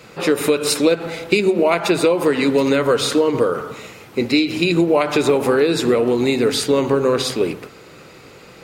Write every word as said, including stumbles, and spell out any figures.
Your foot slip. He who watches over you will never slumber. Indeed, he who watches over Israel will neither slumber nor sleep.